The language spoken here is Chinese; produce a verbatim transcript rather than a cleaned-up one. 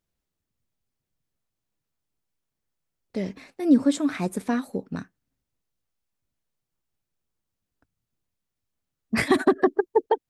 对，那你会冲孩子发火吗？